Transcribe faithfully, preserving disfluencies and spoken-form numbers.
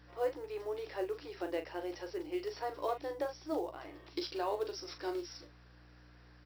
Therapeuten wie Monika Lucki von der Caritas in Hildesheim ordnen das so ein. Ich glaube, dass es ganz